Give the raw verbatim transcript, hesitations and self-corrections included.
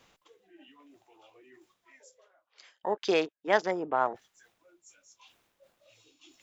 окей я заебал